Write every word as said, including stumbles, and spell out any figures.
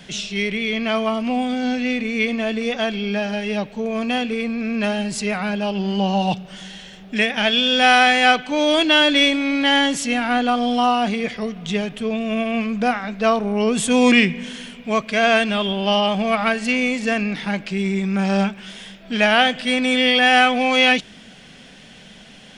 مبشرين ومنذرين لئلا يكون للناس على الله لئلا يكون للناس على الله حجة بعد الرسل وكان الله عزيزا حكيما. لكن الله يشهد